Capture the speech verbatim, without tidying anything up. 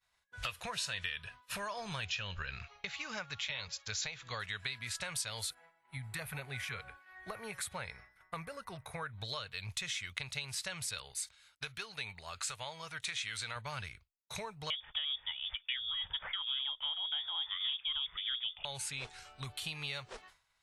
Of course I did. For all my children. If you have the chance to safeguard your baby's stem cells, you definitely should. Let me explain. Umbilical cord blood and tissue contain stem cells, the building blocks of all other tissues in our body. Cord blood, palsy, leukemia,